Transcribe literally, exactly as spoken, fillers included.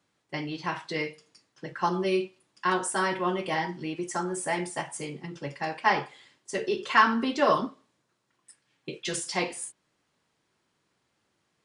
then you'd have to click on the outside one again, leave it on the same setting and click OK. So it can be done, it just takes